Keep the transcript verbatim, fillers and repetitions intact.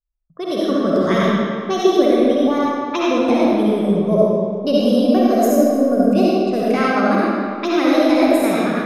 Quyết định không hồi tù anh. Ngay khi vừa được liên quan, anh vốn đã được nhiều người ủng hộ. Điển hình như bất tận sư vui mừng viết trời cao vào mắt, anh Hoài Linh đã được giải